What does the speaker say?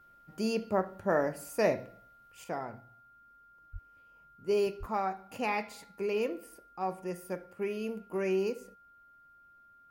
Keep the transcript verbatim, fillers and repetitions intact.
deeper perception. They ca- catch glimpse of the supreme grace